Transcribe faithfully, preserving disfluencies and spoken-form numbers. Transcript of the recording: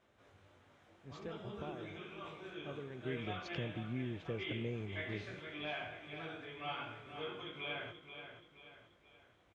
Instead of papaya, other ingredients can be used as the main ingredient.